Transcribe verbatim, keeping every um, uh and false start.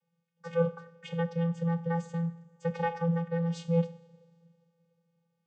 Wróg przelatujący nad lasem zaklekał nagle na śmierć.